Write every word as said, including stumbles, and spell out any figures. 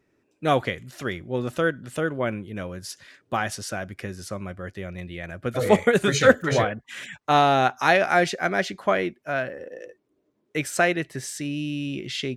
No, okay, three. Well, the third, the third one, you know, is bias aside because it's on my birthday on Indiana. But the oh, fourth, yeah, the sure, third one, sure. uh, I, I, I'm actually quite uh, excited to see Shea